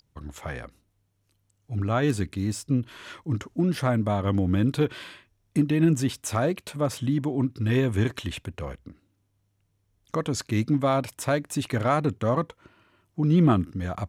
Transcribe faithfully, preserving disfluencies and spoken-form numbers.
Feier. Um leise Gesten und unscheinbare Momente, in denen sich zeigt, was Liebe und Nähe wirklich bedeuten. Gottes Gegenwart zeigt sich gerade dort, wo niemand mehr